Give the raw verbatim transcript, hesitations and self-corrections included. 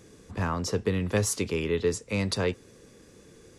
Compounds have been investigated as anti